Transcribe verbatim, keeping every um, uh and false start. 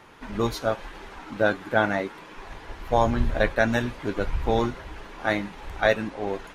blows up the granite, forming a tunnel to the coal and iron ore.